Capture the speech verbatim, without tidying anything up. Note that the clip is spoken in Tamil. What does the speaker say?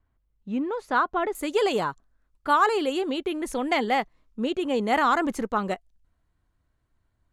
இன்னும் சாப்பாடு செய்யலையா? காலையிலேயே மீட்டிங்னு சொன்னேன்ல, மீட்டிங்க இந்நேரம் ஆரம்பிச்சிருப்பாங்க.